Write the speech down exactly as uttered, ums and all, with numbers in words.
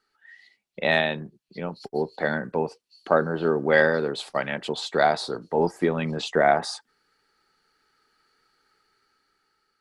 And, you know, both parent, both partners are aware there's financial stress. They're both feeling the stress.